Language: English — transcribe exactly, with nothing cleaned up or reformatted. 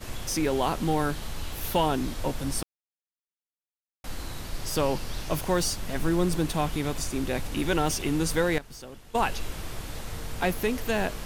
see a lot more fun open source. So, of course, everyone's been talking about the Steam Deck, even us, in this very episode, but I think that